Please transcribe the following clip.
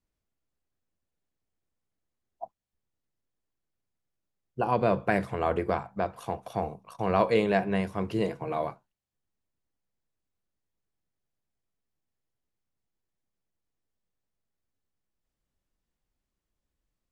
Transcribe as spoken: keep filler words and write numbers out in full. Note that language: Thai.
เราเอาแบบแปลกของเราดีกว่าแบบของของของเราเองแหละในความคิดเห็นของเราอ่ะ